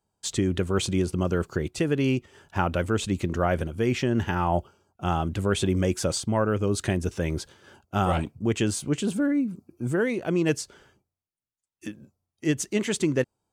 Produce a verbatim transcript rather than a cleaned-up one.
to diversity as the mother of creativity, how diversity can drive innovation, how um, diversity makes us smarter, those kinds of things, um, right. which is which is very, very, I mean, it's it's interesting that